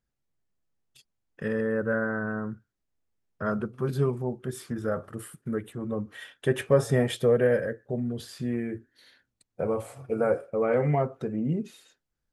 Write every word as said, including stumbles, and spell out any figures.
Era. Ah, depois eu vou pesquisar profundo aqui o nome. Que é tipo assim, a história é como se ela, ela, ela é uma atriz.